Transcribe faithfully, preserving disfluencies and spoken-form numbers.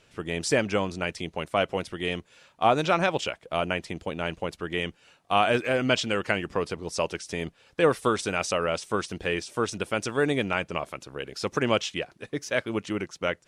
per game. Sam Jones, nineteen point five points per game. Uh, then John Havlicek, uh, nineteen point nine points per game. Uh, as, as I mentioned, they were kind of your prototypical Celtics team. They were first in S R S, first in pace, first in defensive rating, and ninth in offensive rating. So pretty much, yeah, exactly what you would expect